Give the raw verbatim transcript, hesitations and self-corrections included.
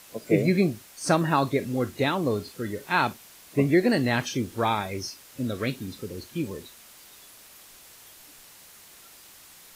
Okay. If you can somehow get more downloads for your app, then you're going to naturally rise in the rankings for those keywords.